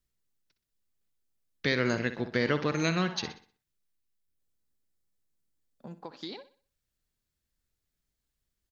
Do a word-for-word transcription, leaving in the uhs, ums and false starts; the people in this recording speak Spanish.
pero la recupero por la noche. ¿Un cojín?